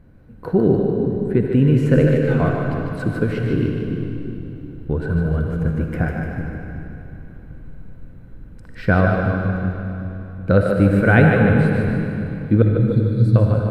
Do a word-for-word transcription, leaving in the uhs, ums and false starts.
Co für Dinis Recht hat, zu verstehen, was er meint, der die Karte. Schau, dass die Freikunst über Sache